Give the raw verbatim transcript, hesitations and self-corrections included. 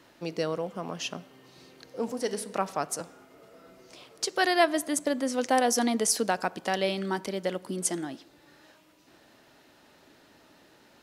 mii de euro, cam așa, în funcție de suprafață. Ce părere aveți despre dezvoltarea zonei de sud a capitalei în materie de locuințe noi?